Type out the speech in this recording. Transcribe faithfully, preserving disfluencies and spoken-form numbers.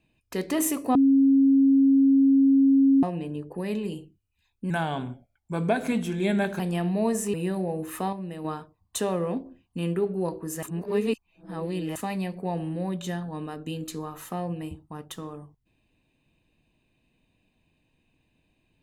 Tetesi kwa ufalme ni kweli? Naam, babake Juliana Kanyamozi Oyo wa ufalme wa Toro ni ndugu wa kuzaa hivi hawili fanya kuwa mmoja wa mabinti wa ufalme wa Toro.